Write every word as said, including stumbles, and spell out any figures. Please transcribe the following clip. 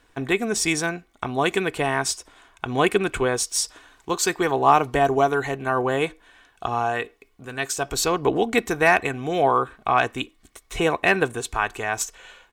I'm digging the season. I'm liking the cast. I'm liking the twists. Looks like we have a lot of bad weather heading our way uh, the next episode, but we'll get to that and more uh, at the tail end of this podcast.